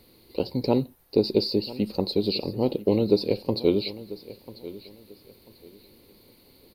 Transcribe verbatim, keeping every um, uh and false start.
sprechen kann, dass es sich wie Französisch anhört, ohne dass er Französisch